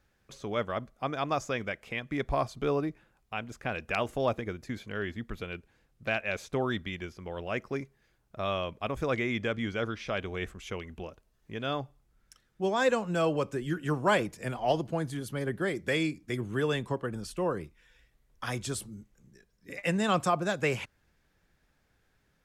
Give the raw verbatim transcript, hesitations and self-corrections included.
whatsoever. I'm, I'm I'm not saying that can't be a possibility. I'm just kind of doubtful. I think of the two scenarios you presented, that as story beat is the more likely. Um, I don't feel like A E W has ever shied away from showing blood, you know? Well, I don't know what the, you're, you're right. And all the points you just made are great. They, they really incorporate in the story. I just, and then on top of that, they